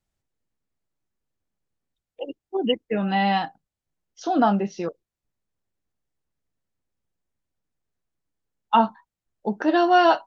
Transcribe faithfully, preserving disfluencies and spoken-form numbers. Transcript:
そうですよね。そうなんですよ。あ、オクラは